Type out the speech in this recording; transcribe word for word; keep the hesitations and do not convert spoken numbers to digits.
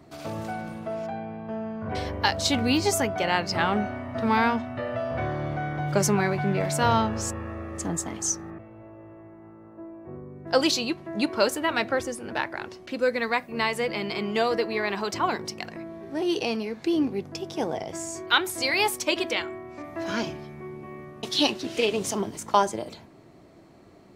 Uh, should we just like get out of town tomorrow? Go somewhere we can be ourselves? Sounds nice. Alicia, you, you posted that? My purse is in the background. People are gonna recognize it and, and know that we are in a hotel room together. Layton, you're being ridiculous. I'm serious, take it down. Fine. I can't keep dating someone this closeted.